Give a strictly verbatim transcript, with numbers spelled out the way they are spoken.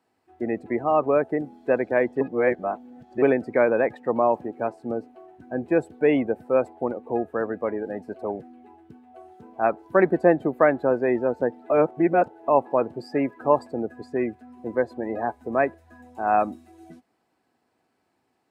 You need to be hardworking, dedicated, willing to go that extra mile for your customers, and just be the first point of call for everybody that needs a tool. Uh, for any potential franchisees, I'll say be met off by the perceived cost and the perceived investment you have to make. Um,